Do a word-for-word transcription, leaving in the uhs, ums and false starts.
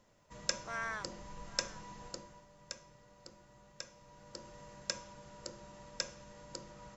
ว่าง